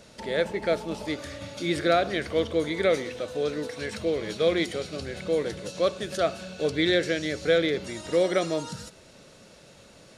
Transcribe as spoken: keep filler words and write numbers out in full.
Efikasnosti i izgradnje školskog igrališta područne škole Dolić, osnovne škole Klokotnica obilježen je prelijepim programom